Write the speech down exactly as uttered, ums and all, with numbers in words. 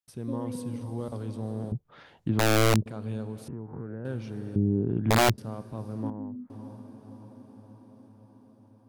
Forcément, ces joueurs, ils ont, ils ont une carrière aussi au collège et lui, ça n'a pas vraiment